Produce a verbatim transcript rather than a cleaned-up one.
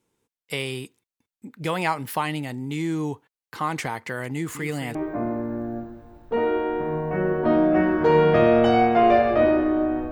a going out and finding a new contractor, a new freelance.